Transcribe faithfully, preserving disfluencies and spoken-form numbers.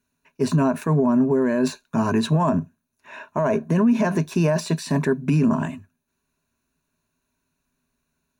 is not for one, whereas God is one. All right, then we have the chiastic center B line.